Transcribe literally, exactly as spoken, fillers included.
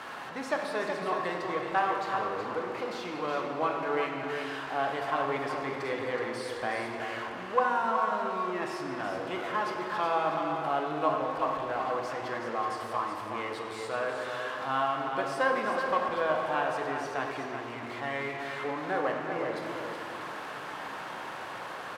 This episode is not going to be about Halloween, but in case you were wondering uh, if Halloween is a big deal here in Spain, well, yes and no. It has become a lot more popular, I would say, during the last five years or so, um, but certainly not as popular as it is back in the U K, or nowhere near as popular.